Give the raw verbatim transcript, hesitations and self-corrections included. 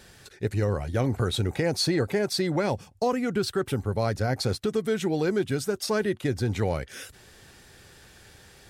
If you're a young person who can't see or can't see well, audio description provides access to the visual images that sighted kids enjoy.